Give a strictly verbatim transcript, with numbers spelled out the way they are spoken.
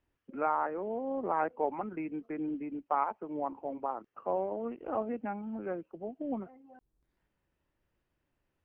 ลายโอ้ลายก็มันดินเป็นดินป่าสงวนของบ้านเขาเอาเฮ็ดหยังเลยก็บ่ฮู้นะ